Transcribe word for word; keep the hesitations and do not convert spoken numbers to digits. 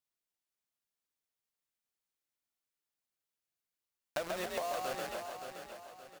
Heavenly Father,